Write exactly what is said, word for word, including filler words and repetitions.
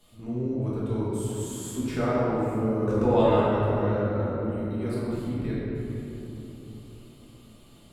Ну, вот эту сучару в Кто она? которая у неё её зовут Хиппи.